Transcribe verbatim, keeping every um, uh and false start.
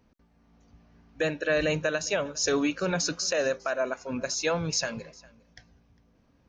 Dentro de la instalación se ubica una subsede para la Fundación Mi Sangre.